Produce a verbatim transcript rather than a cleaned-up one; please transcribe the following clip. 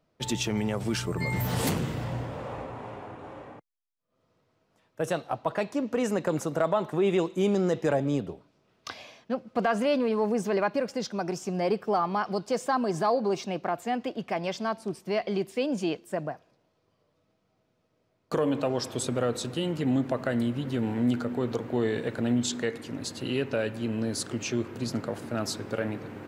прежде чем меня вышвырнули. Татьяна, а по каким признакам Центробанк выявил именно пирамиду? Ну, подозрения у него вызвали, во-первых, слишком агрессивная реклама, вот те самые заоблачные проценты и, конечно, отсутствие лицензии ЦБ. Кроме того, что собираются деньги, мы пока не видим никакой другой экономической активности. И это один из ключевых признаков финансовой пирамиды.